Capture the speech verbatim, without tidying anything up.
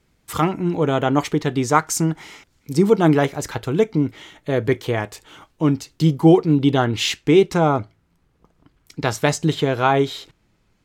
Franken oder dann noch später die Sachsen, sie wurden dann gleich als Katholiken äh, bekehrt. Und die Goten, die dann später das westliche Reich